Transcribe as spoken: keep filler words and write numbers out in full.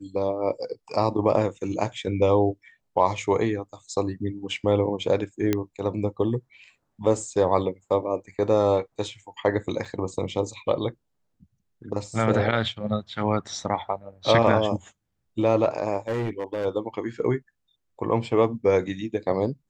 لا، قعدوا بقى في الأكشن ده و... وعشوائية تحصل يمين وشمال ومش عارف إيه والكلام ده كله. بس يا معلم، فبعد كده اكتشفوا حاجة في الآخر، بس أنا مش عايز أحرق لك. لا بس ما آه تحرقش، وانا اتشوقت الصراحة، انا شكلي آه آه، هشوف. لا لا، آه، هايل والله، دمه خفيف قوي. كلهم شباب جديدة كمان.